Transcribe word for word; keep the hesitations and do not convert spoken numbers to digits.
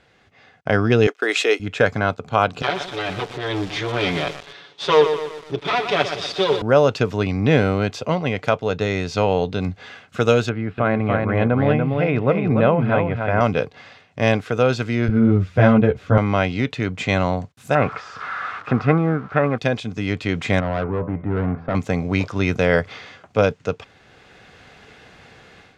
I really appreciate you checking out the podcast, and I hope you're enjoying it. So, the podcast is still relatively new. It's only a couple of days old, and for those of you finding it randomly, randomly hey, let hey, me let know, me know how you how found you... it. And for those of you who found it from my YouTube channel, thanks. Continue paying attention to the YouTube channel. I will be doing something weekly there, but the